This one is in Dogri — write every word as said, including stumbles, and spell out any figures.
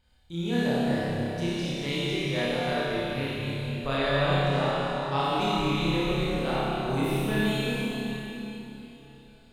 इ'यां लगदा ऐ जे चेन्नई च जैदातर लेटरें गी पर्यावरण जां अगली पीढ़ी दे भविक्ख दा कोई फिकर नेईं ऐ।